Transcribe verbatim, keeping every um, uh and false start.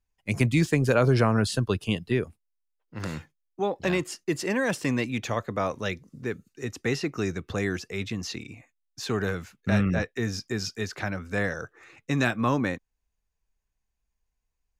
and can do things that other genres simply can't do. Mm-hmm. Well, yeah. and it's it's interesting that you talk about like the it's basically the player's agency sort of mm. at, at, is is is kind of there in that moment.